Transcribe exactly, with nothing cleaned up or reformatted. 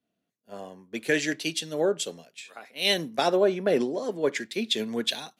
um, because you're teaching the word so much. Right. And by the way, you may love what you're teaching, which I,